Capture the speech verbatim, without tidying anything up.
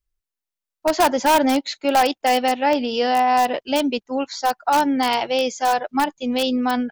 Osade Saarne üks küla Ita-Ever Raili Jõeäär Lembit Ulfsak Anne Veesaar Martin Veinmann